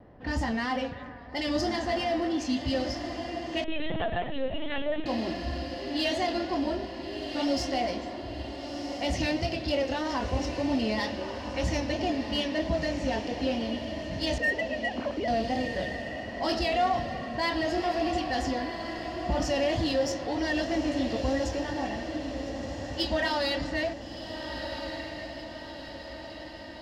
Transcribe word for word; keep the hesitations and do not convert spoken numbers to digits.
Casanare, tenemos una serie de municipios que tienen algo en común. Y ese algo en común con ustedes. Es gente que quiere trabajar por su comunidad, es gente que entiende el potencial que tienen y es gente que entiende todo el territorio. Hoy quiero darles una felicitación por ser elegidos uno de los veinticinco pueblos que enamoran y por haberse